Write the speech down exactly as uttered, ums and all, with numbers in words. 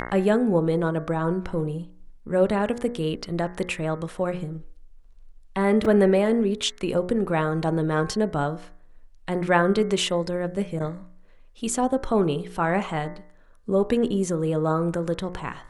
A young woman on a brown pony rode out of the gate and up the trail before him. And when the man reached the open ground on the mountain above and rounded the shoulder of the hill, he saw the pony far ahead, loping easily along the little path.